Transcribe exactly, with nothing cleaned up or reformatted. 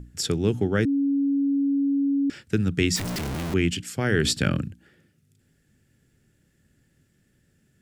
so local rights than the basic daily wage at Firestone.